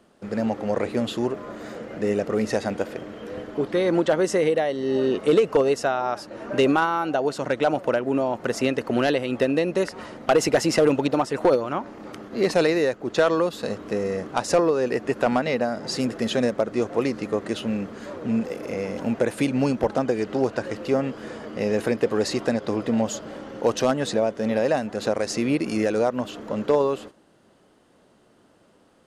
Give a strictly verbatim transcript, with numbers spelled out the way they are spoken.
Tenemos como región sur de la provincia de Santa Fe. Usted muchas veces era el, el eco de esas demandas o esos reclamos por algunos presidentes comunales e intendentes. Parece que así se abre un poquito más el juego, ¿no? Y esa es la idea, escucharlos, este, hacerlo de, de esta manera, sin distinciones de partidos políticos, que es un, un, eh, un perfil muy importante que tuvo esta gestión eh, del Frente Progresista en estos últimos ocho años y la va a tener adelante, o sea, recibir y dialogarnos con todos.